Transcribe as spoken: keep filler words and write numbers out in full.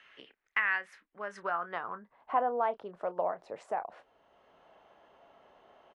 as was well known, had a liking for Lawrence herself.